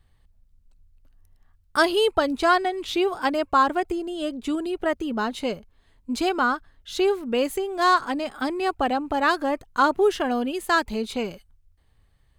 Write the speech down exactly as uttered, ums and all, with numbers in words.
અહીં પંચાનન શિવ અને પાર્વતીની એક જૂની પ્રતિમા છે, જેમાં શિવ બેસિંગા અને અન્ય પરંપરાગત આભૂષણોની સાથે છે.